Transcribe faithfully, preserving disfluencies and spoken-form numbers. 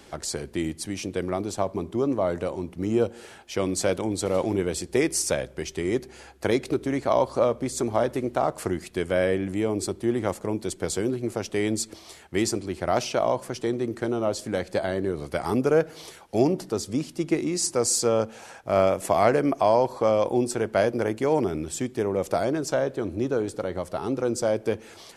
die zwischen dem Landeshauptmann Durnwalder und mir schon seit unserer Universitätszeit besteht, trägt natürlich auch äh, bis zum heutigen Tag Früchte, weil wir uns natürlich aufgrund des persönlichen Verstehens wesentlich rascher auch verständigen können als vielleicht der eine oder der andere. Und das Wichtige ist, dass äh, äh, vor allem auch äh, unsere beiden Regionen, Südtirol auf der einen Seite und Niederösterreich auf der anderen Seite,